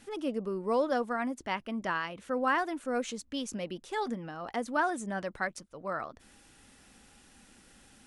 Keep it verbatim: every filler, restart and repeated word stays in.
The Gigaboo rolled over on its back and died, for wild and ferocious beasts may be killed in Mo as well as in other parts of the world.